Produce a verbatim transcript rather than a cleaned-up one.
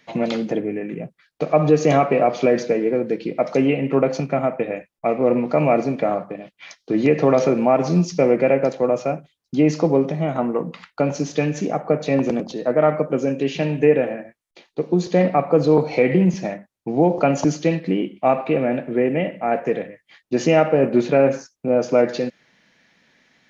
मैंने इंटरव्यू ले लिया। तो अब जैसे यहाँ पे आप स्लाइड्स पे आइएगा तो देखिए आपका ये इंट्रोडक्शन कहाँ पे है और का मार्जिन कहाँ पे है। तो ये थोड़ा सा मार्जिन का वगैरह का थोड़ा सा ये इसको बोलते हैं हम लोग कंसिस्टेंसी आपका चेंज होना चाहिए। अगर आपका प्रेजेंटेशन दे रहे हैं तो उस टाइम आपका जो हेडिंग्स है वो कंसिस्टेंटली आपके वे में आते रहे। जैसे आप दूसरा स्लाइड चेंज